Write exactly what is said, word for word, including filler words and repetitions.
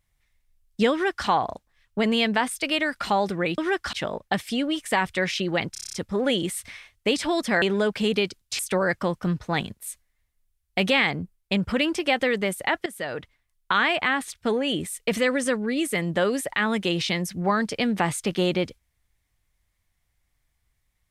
You'll recall when the investigator called Rachel a few weeks after she went to police, they told her they located historical complaints. Again, in putting together this episode, I asked police if there was a reason those allegations weren't investigated.